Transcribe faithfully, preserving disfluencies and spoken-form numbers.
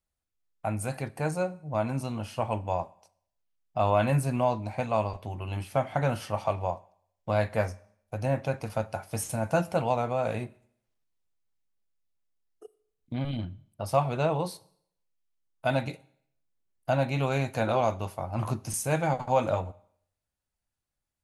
هنذاكر كذا وهننزل نشرحه لبعض، او هننزل نقعد نحل على طول، واللي مش فاهم حاجة نشرحها لبعض، وهكذا. فالدنيا ابتدت تفتح في السنة تالتة. الوضع بقى ايه؟ امم يا صاحبي ده بص، انا جي انا جيله ايه، كان الاول على الدفعة، انا كنت السابع وهو الاول.